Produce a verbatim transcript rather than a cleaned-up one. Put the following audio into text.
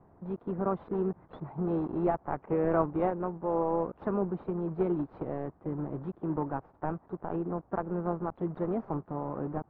dzikich roślin. Przynajmniej ja tak robię, no bo czemu by się nie dzielić tym dzikim bogactwem? Tutaj no, pragnę zaznaczyć, że nie są to gatunki